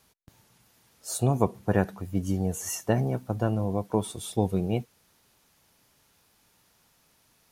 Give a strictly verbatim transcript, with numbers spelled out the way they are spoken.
Снова по порядку ведения заседания по данному вопросу слово имеет